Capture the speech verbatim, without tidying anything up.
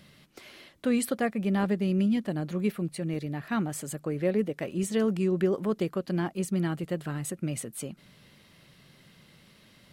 Тој исто така ги наведе имињата на други функционери на Хамас, за кои вели дека Израел ги убил во текот на изминатите дваесет месеци.